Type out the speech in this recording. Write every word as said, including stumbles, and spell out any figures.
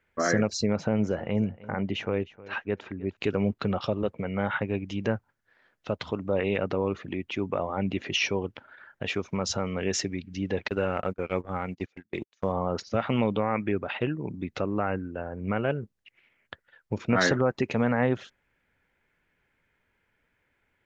بس صحيح. نفسي مثلا زهقان، عندي شوية حاجات في البيت كده ممكن أخلط منها حاجة جديدة، فأدخل بقى إيه أدور في اليوتيوب أو عندي في الشغل، أشوف مثلا ريسيبي جديدة كده أجربها عندي في البيت. فالصراحة الموضوع بيبقى حلو، بيطلع ال- الملل، وفي نفس صحيح. الوقت كمان عارف